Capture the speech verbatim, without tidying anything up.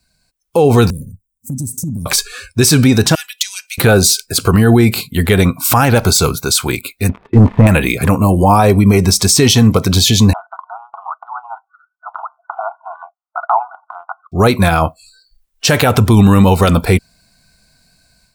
over there for just two bucks. This would be the time to do it because it's premiere week. You're getting five episodes this week. It's insanity. I don't know why we made this decision, but the decision right now. Check out the Boom Room over on the page.